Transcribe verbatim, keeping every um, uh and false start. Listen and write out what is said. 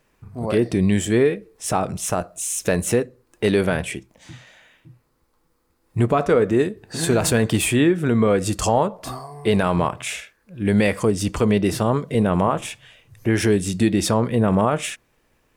Ouais. OK, tu nous joué ça, ça vingt-sept et le vingt-huit. Nous pas tarder, sur la semaine qui suit, le mardi trente, oh. et un match. Le mercredi premier décembre, et un match. Le jeudi deux décembre, et un match.